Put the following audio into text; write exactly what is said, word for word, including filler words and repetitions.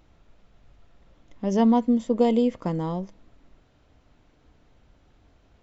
азамат мусагалиев канал